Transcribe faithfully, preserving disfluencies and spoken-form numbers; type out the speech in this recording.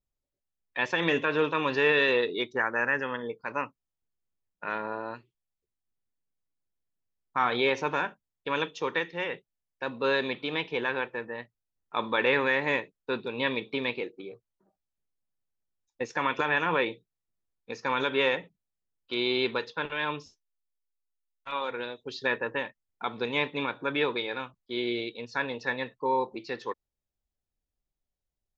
ऐसा ही मिलता जुलता मुझे एक याद आ रहा है जो मैंने लिखा था। आ, हाँ, ये ऐसा था कि मतलब छोटे थे तब मिट्टी में खेला करते थे, अब बड़े हुए हैं तो दुनिया मिट्टी में खेलती है। इसका मतलब है ना भाई, इसका मतलब ये है कि बचपन में हम और खुश रहते थे, अब दुनिया इतनी मतलबी हो गई है ना कि इंसान इंसानियत को पीछे छोड़।